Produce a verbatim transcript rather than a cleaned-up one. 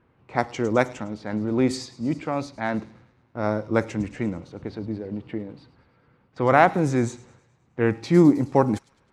capture electrons and release neutrons and uh, electron neutrinos. Okay, so these are neutrinos. So what happens is there are two important